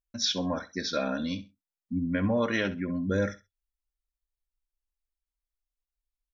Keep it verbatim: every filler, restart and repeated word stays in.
Marchesani in memoria di Umberto